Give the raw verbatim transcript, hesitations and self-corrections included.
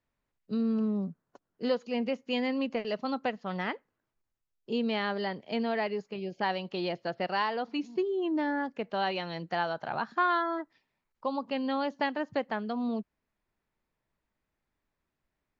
Mm, los clientes tienen mi teléfono personal y me hablan en horarios que ellos saben que ya está cerrada la oficina, que todavía no he entrado a trabajar, como que no están respetando mucho.